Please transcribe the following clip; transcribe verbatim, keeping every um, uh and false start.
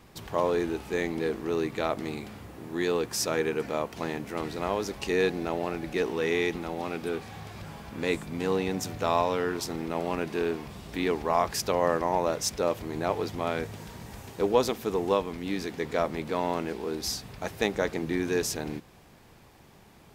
It's probably the thing that really got me real excited about playing drums. And I was a kid and I wanted to get laid and I wanted to make millions of dollars and I wanted to be a rock star and all that stuff. I mean, that was my, it wasn't for the love of music that got me going. It was, I think I can do this, and